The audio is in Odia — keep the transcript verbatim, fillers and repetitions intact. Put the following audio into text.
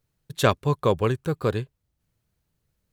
ଚାପ କବଳିତ କରେ।